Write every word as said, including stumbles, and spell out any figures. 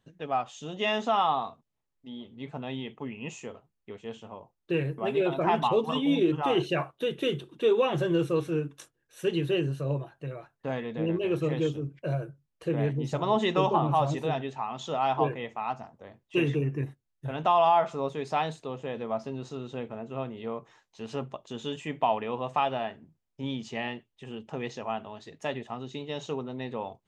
对吧？时间上你你可能也不允许了，有些时候，对，对吧？你可那个反正求能太忙，或者工资知欲最上，小、最最最旺盛的时候是十几岁的时候嘛，对吧？对对对对对，因为那个时候就是确实，呃，特别对你是想什么东西都主动很好奇，都想尝试。去尝试，爱好可对以发展，对，确实。对对对对可能到了二十多岁、三十多岁，对吧？甚至四十岁，可能之后你就只是保，只是去保留和发展你以前就是特别喜欢的东西，再去尝试新鲜事物的那种